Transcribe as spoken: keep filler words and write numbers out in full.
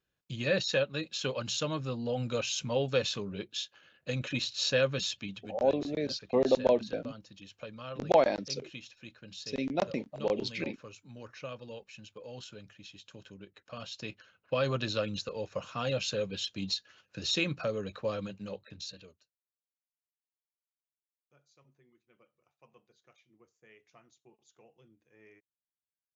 Yes, certainly. So on some of the longer small vessel routes, increased service speed would bring significant service advantages, primarily increased frequency. Saying nothing about not only offers more travel options, but also increases total route capacity. Why were designs that offer higher service speeds for the same power requirement not considered? That's something we can have a further discussion with uh, Transport Scotland. Uh,